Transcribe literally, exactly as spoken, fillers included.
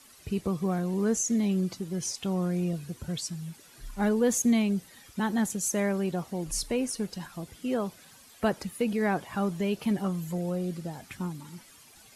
people who are listening to the story of the person are listening not necessarily to hold space or to help heal, but to figure out how they can avoid that trauma.